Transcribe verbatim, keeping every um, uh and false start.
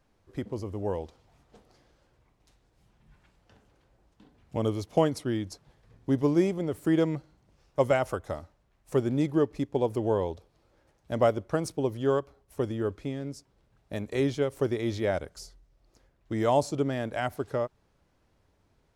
peoples of the world. One of his points reads, "We believe in the freedom of Africa for the Negro people of the world, and by the principle of Europe for the Europeans and Asia for the Asiatics. We also demand Africa